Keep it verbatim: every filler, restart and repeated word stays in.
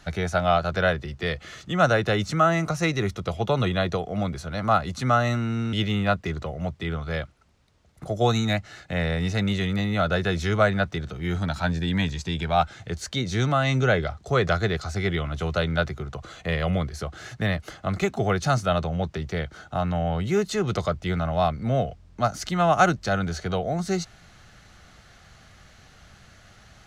な計算が立てられていて、今だいたいいちまんえん稼いでる人ってほとんどいないと思うんですよね。まあいちまんえん切りになっていると思っているので、ここにね、えー、にせんにじゅうにねんにはだいたいじゅうばいになっているという風な感じでイメージしていけば、えー、月じゅうまんえんぐらいが声だけで稼げるような状態になってくると、えー、思うんですよ。でね、あの結構これチャンスだなと思っていて、あのー、YouTube とかっていうのはもう、まあ、隙間はあるっちゃあるんですけど、音声